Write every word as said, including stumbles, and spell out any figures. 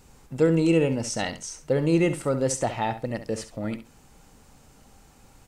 they're needed in a sense. They're needed for this to happen at this point.